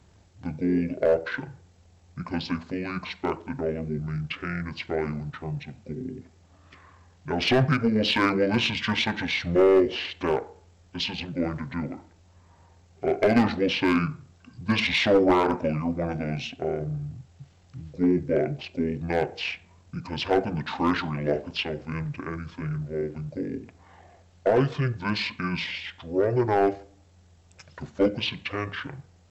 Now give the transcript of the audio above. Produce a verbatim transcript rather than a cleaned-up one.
the gold option, because they fully expect the dollar will maintain its value in terms of gold. Now, some people will say, well, this is just such a small step. This isn't going to do it. Uh, others will say, this is so radical, you're one of those um, gold bugs, gold nuts, because how can the Treasury lock itself into anything involving gold? I think this is strong enough to focus attention